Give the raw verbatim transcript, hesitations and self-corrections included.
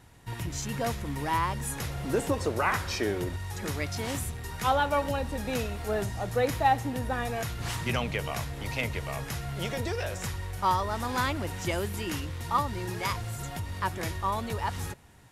Can she go from rags? This looks rat chewed. To riches? All I've ever wanted to be was a great fashion designer. You don't give up. You can't give up. You can do this. All on the Line with Josie. All new next. After an all new episode.